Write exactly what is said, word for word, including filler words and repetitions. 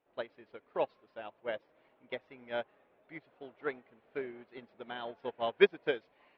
places across the southwest and getting uh, beautiful drink and food into the mouths of our visitors.